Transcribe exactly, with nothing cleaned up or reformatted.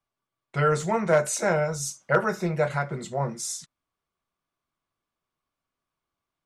There's one that says, everything that happens once